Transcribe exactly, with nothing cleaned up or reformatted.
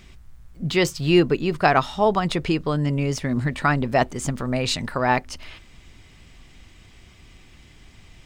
just you, but you've got a whole bunch of people in the newsroom who are trying to vet this information, correct?